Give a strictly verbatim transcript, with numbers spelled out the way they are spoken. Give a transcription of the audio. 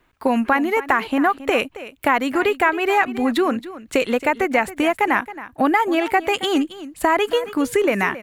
Company ᱨᱮ ᱛᱟᱦᱮᱱ ᱚᱠᱛᱮ ᱠᱟᱹᱨᱤᱜᱚᱨᱤ ᱠᱟᱹᱢᱤ ᱨᱮᱭᱟᱜ ᱵᱩᱡᱩᱱ ᱪᱮᱫ ᱞᱮᱠᱟᱛᱮ ᱡᱟᱹᱥᱛᱤ ᱟᱠᱟᱱᱟ ᱚᱱᱟ ᱧᱮᱞ ᱠᱟᱛᱮ ᱤᱧ ᱥᱟᱹᱨᱤᱜᱤᱧ ᱠᱩᱥᱤ ᱞᱮᱱᱟ ᱾